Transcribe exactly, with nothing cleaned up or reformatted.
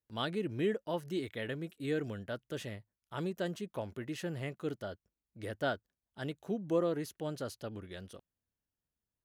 मागीर mid of the academic year म्हणटात तशें, आमी तांची कॉम्पिटिशन हें करतात, घेतात, आनी खूब बरो रिस्पॉन्स आसता भुरग्यांचो.